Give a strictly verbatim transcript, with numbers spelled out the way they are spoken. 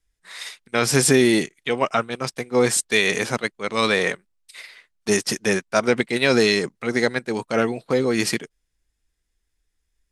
No sé si yo al menos tengo este ese recuerdo de, de, ch- de estar de pequeño, de prácticamente buscar algún juego y decir,